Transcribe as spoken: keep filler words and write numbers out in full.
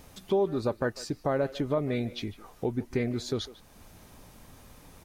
todos a participar ativamente, obtendo seus